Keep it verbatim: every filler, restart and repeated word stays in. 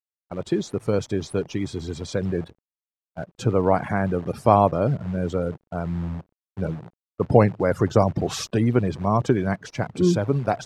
realities. The first is that Jesus is ascended uh, to the right hand of the Father, and there's a um, you know the point where, for example, Stephen is martyred in Acts chapter mm. seven. That's